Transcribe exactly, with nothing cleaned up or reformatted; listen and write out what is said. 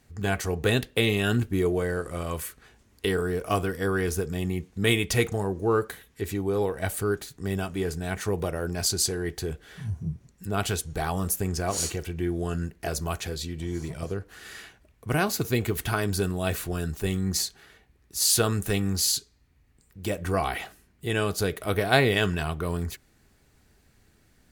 natural bent, and be aware of area other areas that may need may need take more work, if you will, or effort, may not be as natural, but are necessary to mm-hmm. not just balance things out, like you have to do one as much as you do the other. But I also think of times in life when things, some things get dry. You know, it's like, okay, I am now going through